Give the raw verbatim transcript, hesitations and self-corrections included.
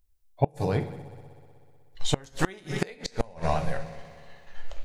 hopefully. So there's three things going on there.